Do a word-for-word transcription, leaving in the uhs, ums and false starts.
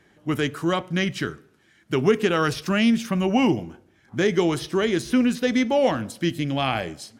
with a corrupt nature. The wicked are estranged from the womb. They go astray as soon as they be born, speaking lies.